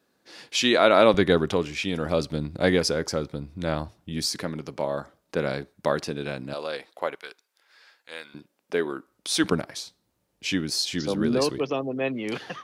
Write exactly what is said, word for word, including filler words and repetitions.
She, I, I don't think I ever told you, she and her husband, I guess ex-husband now, used to come into the bar that I bartended at in L A quite a bit. And they were super nice. She was, she was so really milk sweet. Was on the menu.